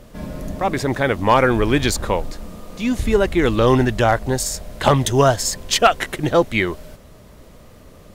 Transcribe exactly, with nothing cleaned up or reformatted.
Probably some kind of modern religious cult. Do you feel like you're alone in the darkness? Come to us. Chuck can help you.